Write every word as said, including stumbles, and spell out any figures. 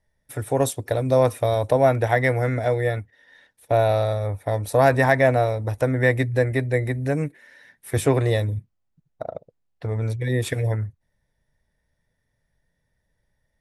في الفرص والكلام دوت، فطبعا دي حاجة مهمة قوي يعني. ف... فبصراحة دي حاجة أنا بهتم بيها جدا جدا جدا في شغلي يعني. تبقى بالنسبة لي شيء مهم.